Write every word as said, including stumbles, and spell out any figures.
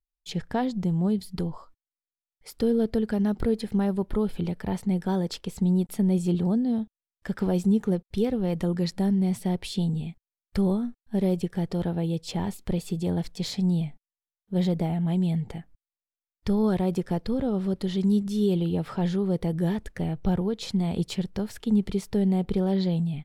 каждый мой вздох. Стоило только напротив моего профиля красной галочки смениться на зеленую, как возникло первое долгожданное сообщение. То, ради которого я час просидела в тишине, выжидая момента. То, ради которого вот уже неделю я вхожу в это гадкое, порочное и чертовски непристойное приложение.